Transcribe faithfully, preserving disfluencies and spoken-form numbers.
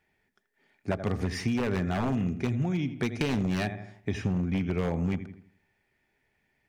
La profecía de Nahum, que es muy pequeña, es un libro muy